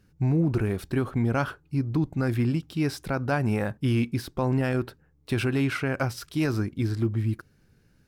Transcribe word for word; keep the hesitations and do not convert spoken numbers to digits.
Мудрые в трех мирах идут на великие страдания и исполняют тяжелейшие аскезы из любви.